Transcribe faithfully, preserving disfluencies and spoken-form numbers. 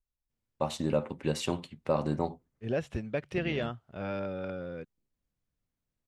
partie de la population qui part dedans. Et là, c'était une bactérie, Mais hein. Euh,